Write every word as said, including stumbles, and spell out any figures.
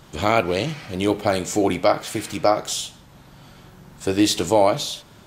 hardware and you're paying forty bucks, fifty bucks for this device,